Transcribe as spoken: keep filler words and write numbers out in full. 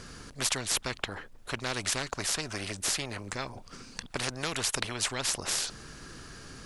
Mister Inspector could not exactly say that he had seen him go, but had noticed that he was restless.